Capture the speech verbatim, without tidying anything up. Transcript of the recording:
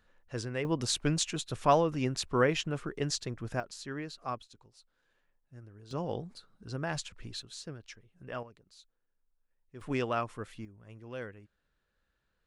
has enabled the spinstress to follow the inspiration of her instinct without serious obstacles, and the result is a masterpiece of symmetry and elegance, if we allow for a few angularity.